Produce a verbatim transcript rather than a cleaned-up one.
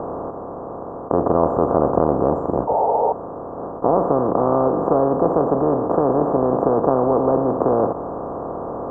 It can also kind of turn against you. Awesome. Uh, so I guess that's a good transition into kind of what led you to